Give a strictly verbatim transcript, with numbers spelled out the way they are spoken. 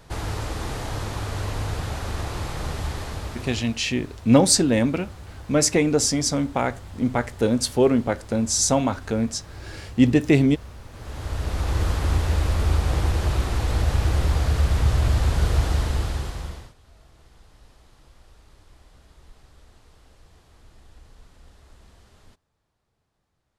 Que a gente não se lembra, mas que ainda assim são impactantes, foram impactantes, são marcantes e determinam.